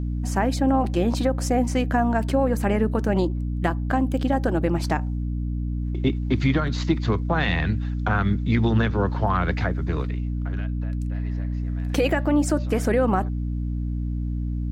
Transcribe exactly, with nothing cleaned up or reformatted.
最初の原子力潜水艦が供与されることに楽観的だと述べました。If you don't stick to a plan, um, you will never acquire the capability. 計画に沿ってそれを